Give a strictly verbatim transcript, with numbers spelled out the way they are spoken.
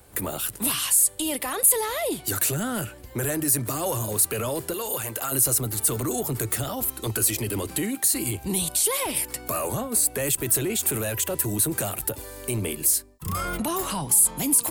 gemacht. Was? Ihr ganz allein? Ja klar. Wir haben uns im Bauhaus beraten lassen, haben alles, was wir dazu brauchen, gekauft. Und das war nicht einmal teuer gewesen. Nicht schlecht. Bauhaus, der Spezialist für Werkstatt, Haus und Garten. In Mils. Bauhaus. Wenn's